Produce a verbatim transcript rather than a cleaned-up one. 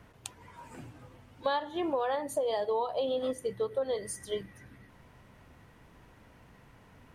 Margie Moran se graduó en el instituto en el St.